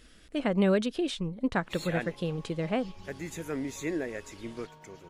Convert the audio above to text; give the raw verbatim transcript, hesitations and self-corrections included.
They had no education and talked up whatever came into their head.